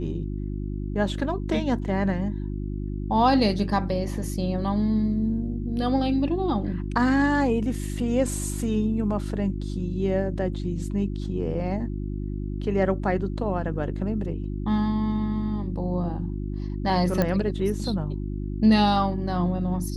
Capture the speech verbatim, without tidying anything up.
E eu acho que não tem até, né? Olha, de cabeça, assim, eu não, não lembro, não. Ah, ele fez sim uma franquia da Disney que é que ele era o pai do Thor, agora que eu lembrei. Ah, boa. Não, Tu essa eu tenho lembra que disso, não? assistir. Não, não, eu não assisti.